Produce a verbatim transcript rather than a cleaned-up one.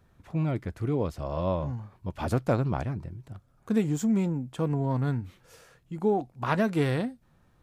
폭로할 게 두려워서 음. 뭐 봐줬다 그건 말이 안 됩니다. 근데 유승민 전 의원은 이거 만약에